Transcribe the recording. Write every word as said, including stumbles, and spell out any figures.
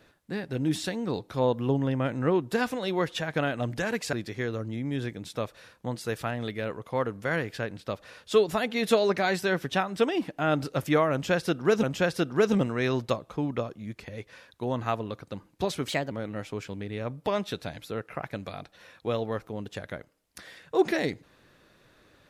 the, the new single called Lonely Mountain Road. Definitely worth checking out, and I'm dead excited to hear their new music and stuff once they finally get it recorded. Very exciting stuff. So thank you to all the guys there for chatting to me, and if you are interested, rhythm interested, rhythm and rail dot co dot uk. Go and have a look at them. Plus, we've shared them out on our social media a bunch of times. They're a cracking band. Well worth going to check out. Okay.